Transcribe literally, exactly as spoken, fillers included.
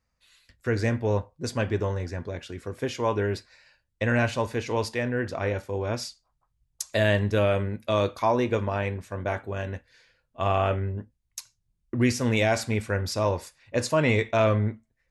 For example, this might be the only example actually. For fish oil, there's International Fish Oil Standards, I F O S. And um, a colleague of mine from back when um, recently asked me for himself. It's funny, um,